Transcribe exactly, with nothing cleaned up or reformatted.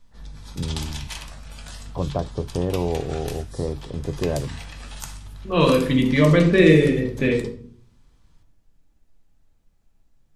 contacto cero o qué, en qué quedaron? No, definitivamente, este,